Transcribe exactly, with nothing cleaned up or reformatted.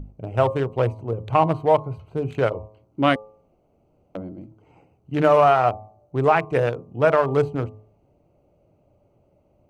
and a healthier place to live. Thomas, welcome to the show. Mike, having me. You know, uh, we like to let our listeners